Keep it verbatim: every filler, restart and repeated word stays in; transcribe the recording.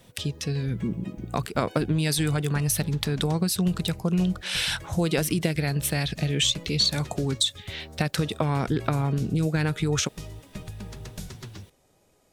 akit, a, a, a, mi az ő hagyománya szerint dolgozunk, gyakorlunk, hogy az idegrendszer erősítése a kulcs. Tehát, hogy a, a jogának jó sok